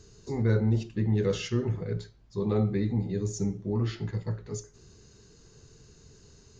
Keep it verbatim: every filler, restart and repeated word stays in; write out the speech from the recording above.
Rosen werden nicht wegen ihrer Schönheit, sondern wegen ihres symbolischen Charakters getragen.